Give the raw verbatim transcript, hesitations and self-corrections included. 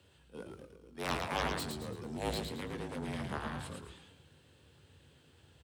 uh, the arts and the music and everything that we have to offer.